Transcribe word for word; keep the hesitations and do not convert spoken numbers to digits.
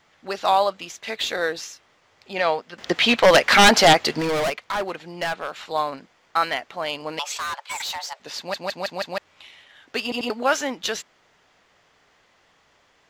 with all of these pictures, you know, the, the people that contacted me were like, I would have never flown on that plane when they saw the pictures of the swim, swim, swim, swim. But you know, it wasn't just